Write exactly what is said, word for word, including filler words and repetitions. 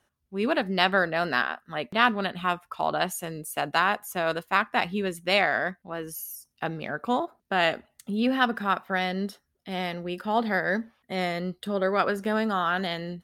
we would have never known that. Like, Dad wouldn't have called us and said that. So the fact that he was there was a miracle. But you have a cop friend, and we called her and told her what was going on. And